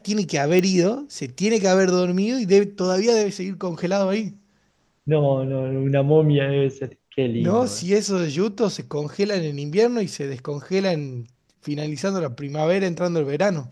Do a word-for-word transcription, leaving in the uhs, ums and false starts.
tiene que haber ido, se tiene que haber dormido y debe, todavía debe seguir congelado ahí. No, no, una momia debe ser. Qué No, lindo. si esos yutos se congelan en invierno y se descongelan finalizando la primavera, entrando el verano.